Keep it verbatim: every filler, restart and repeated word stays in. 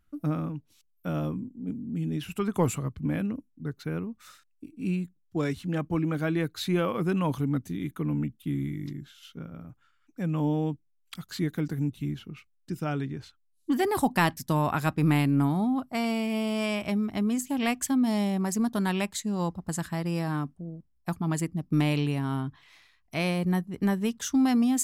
α, α, είναι ίσως το δικό σου αγαπημένο, δεν ξέρω, ή που έχει μια πολύ μεγάλη αξία, δεν εννοώ χρηματοοικονομικής, εννοώ αξία καλλιτεχνική ίσως. Τι θα έλεγες? Δεν έχω κάτι το αγαπημένο. Ε, ε, εμείς διαλέξαμε μαζί με τον Αλέξιο Παπαζαχαρία, που έχουμε μαζί την επιμέλεια, ε, να, να δείξουμε μια